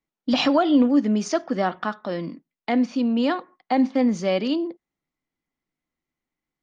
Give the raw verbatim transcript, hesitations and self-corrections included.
Leḥwal n wudem-is akk d irqaqen, am timmi am tanzarin.